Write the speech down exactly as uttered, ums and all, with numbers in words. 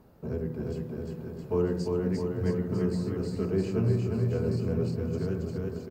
There it is. For its medical restoration,